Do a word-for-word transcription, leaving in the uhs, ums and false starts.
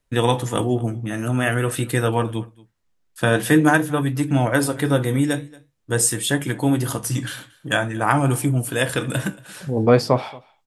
يغلطوا في ابوهم، يعني هم يعملوا فيه كده برضو. فالفيلم عارف لو بيديك موعظة كده جميلة، بس بشكل كوميدي خطير يعني اللي عملوا فيهم في الاخر ده. والله صح.